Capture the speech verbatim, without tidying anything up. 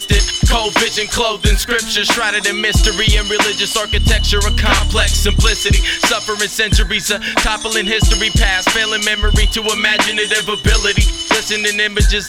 Cold vision, clothed in scripture, shrouded in mystery and religious architecture, a complex simplicity, suffering centuries, a toppling history past, failing memory to imaginative ability, listening images